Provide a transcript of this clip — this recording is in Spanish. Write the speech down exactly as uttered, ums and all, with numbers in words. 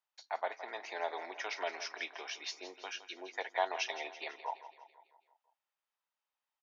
Aparece mencionado en muchos manuscritos distintos y muy cercanos en el tiempo.